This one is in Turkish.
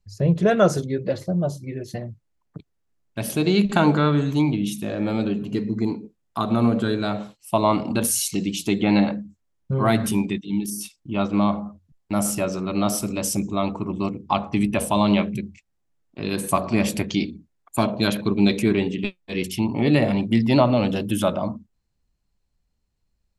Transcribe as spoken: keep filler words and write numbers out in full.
Seninkiler nasıl gidiyor? Dersler nasıl gidiyor senin? Dersleri iyi kanka bildiğin gibi işte Mehmet Hoca bugün Adnan Hoca'yla falan ders işledik işte gene Hmm. writing dediğimiz yazma nasıl yazılır, nasıl lesson plan kurulur, aktivite falan yaptık. Ee, farklı yaştaki farklı yaş grubundaki öğrenciler için öyle yani bildiğin Adnan Hoca düz adam.